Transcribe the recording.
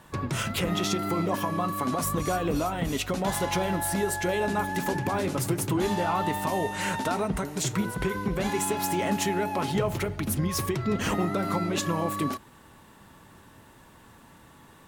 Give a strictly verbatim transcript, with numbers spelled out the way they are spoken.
Kenji steht wohl noch am Anfang, was ne geile Line. Ich komm aus der Train und ziehe straight danach dir vorbei. Was willst du in der A D V? Daran Takt des Spiels picken, wenn dich selbst die Entry-Rapper hier auf Trap Beats mies ficken. Und dann komm ich noch auf den